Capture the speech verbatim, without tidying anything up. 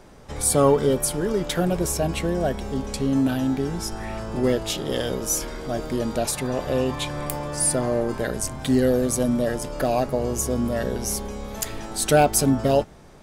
So it's really turn of the century, like eighteen nineties, which is like the industrial age. So there's gears and there's goggles and there's straps and belt